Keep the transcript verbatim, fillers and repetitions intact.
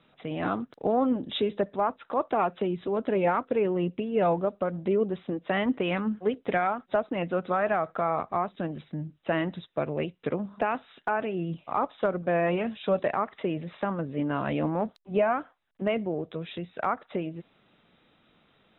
un šīs te plats kotācijas otrajā aprīlī pieauga par divdesmit centiem litrā, sasniedzot vairāk kā astoņdesmit centus par litru. Tas arī absorbēja šo te akcīzes samazinājumu. Ja nebūtu šis akcīzes